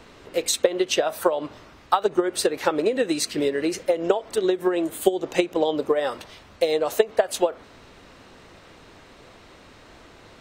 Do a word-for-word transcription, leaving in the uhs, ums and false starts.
expenditure from other groups that are coming into these communities and not delivering for the people on the ground. And I think that's what